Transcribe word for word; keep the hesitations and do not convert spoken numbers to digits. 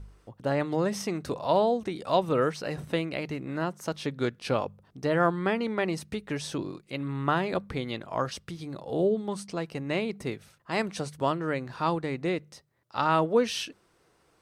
that I am listening to all the others, I think I did not such a good job. There are many, many speakers who, in my opinion, are speaking almost like a native. I am just wondering how they did. I wish